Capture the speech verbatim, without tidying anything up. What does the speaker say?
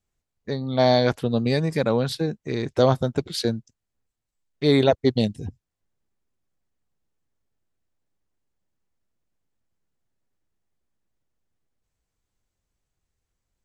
En la gastronomía nicaragüense eh, está bastante presente. Y la pimienta.